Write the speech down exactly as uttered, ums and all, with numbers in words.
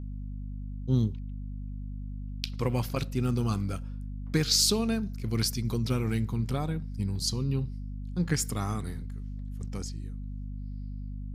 Mm. Provo a farti una domanda. Persone che vorresti incontrare o reincontrare in un sogno? Anche strane, anche fantasia.